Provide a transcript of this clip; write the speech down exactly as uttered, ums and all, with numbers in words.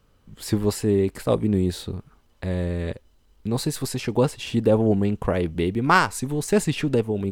se você que está ouvindo isso, é, não sei se você chegou a assistir Devilman Crybaby, mas se você assistiu Devilman